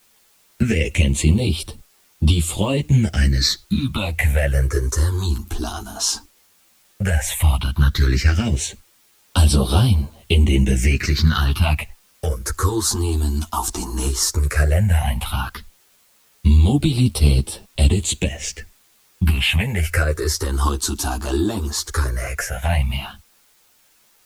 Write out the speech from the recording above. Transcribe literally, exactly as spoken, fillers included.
Wer kennt sie nicht? Die Freuden eines überquellenden Terminplaners. Das fordert natürlich heraus. Also rein in den beweglichen Alltag und Kurs nehmen auf den nächsten Kalendereintrag. Mobilität at its best. Geschwindigkeit ist denn heutzutage längst keine Hexerei mehr.